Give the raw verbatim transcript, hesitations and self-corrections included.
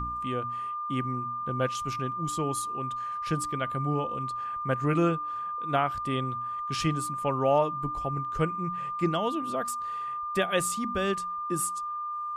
wir eben ein Match zwischen den Usos und Shinsuke Nakamura und Matt Riddle nach den Geschehnissen von Raw bekommen könnten. Genauso, wie du sagst, der I C-Belt ist